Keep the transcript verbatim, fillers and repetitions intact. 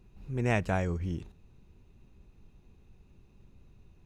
ไม่แน่ใจว่ะพี่